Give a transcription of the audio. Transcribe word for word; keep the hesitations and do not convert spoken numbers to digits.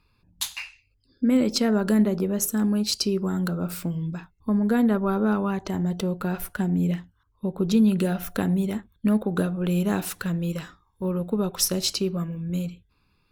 Mmere ki Abaganda gye bassaamu ekitiibwa nga bafumba? Omuganda bw'aba awaata amatooke afukamira, okuginyiga afukamira, n'okugabula era afukamira. Olwo kuba kussa kitiibwa mu mmere.